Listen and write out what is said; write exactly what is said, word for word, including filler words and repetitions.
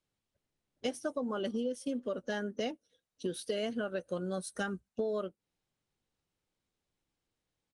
Esto, como les digo, es importante que ustedes lo reconozcan por